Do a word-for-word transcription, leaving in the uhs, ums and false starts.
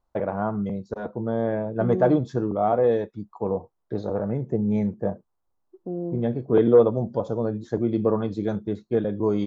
grammi, cioè come la metà di un cellulare piccolo, pesa veramente niente. Mm. Quindi anche quello, dopo un po', sai, quando segui i libroni giganteschi che leggo